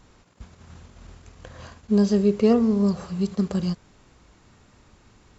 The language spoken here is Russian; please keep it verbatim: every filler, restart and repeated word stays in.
назови первую в алфавитном порядке